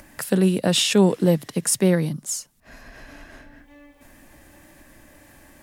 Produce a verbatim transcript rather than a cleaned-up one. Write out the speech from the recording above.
Thankfully a short-lived experience.